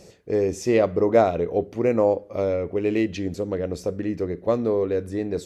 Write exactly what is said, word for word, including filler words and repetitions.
eh, se abrogare oppure no eh, quelle leggi insomma, che hanno stabilito che quando le aziende